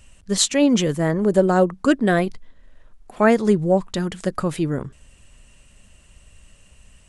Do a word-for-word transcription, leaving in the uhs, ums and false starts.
The stranger then, with a loud good night, quietly walked out of the coffee room.